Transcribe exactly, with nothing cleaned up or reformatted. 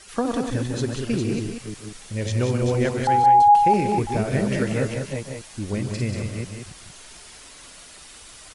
In front of him was a cave, and there's no way ever to a cave without entering it. He went in.